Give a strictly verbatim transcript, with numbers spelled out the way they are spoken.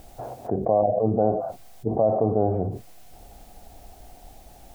C'est pas à cause d'un, c'est pas à cause d'un jeu.